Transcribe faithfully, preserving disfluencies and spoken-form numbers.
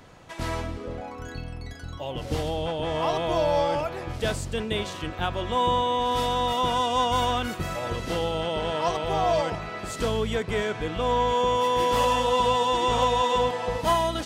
All aboard! All aboard! Destination Avalon! All aboard! All aboard! Stow your gear below!